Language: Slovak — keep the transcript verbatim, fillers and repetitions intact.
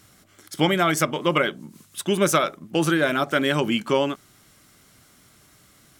Spomínali sa, dobre, skúsme sa pozrieť aj na ten jeho výkon.